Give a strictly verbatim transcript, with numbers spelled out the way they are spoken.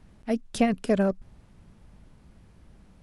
I can't get up.